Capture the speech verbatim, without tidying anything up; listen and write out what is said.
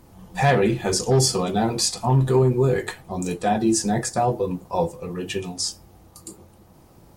Perry has also announced ongoing work on the Daddies' next album of originals.